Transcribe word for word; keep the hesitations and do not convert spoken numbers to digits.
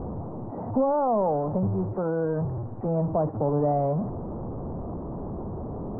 Hello, thank you for being flexible today.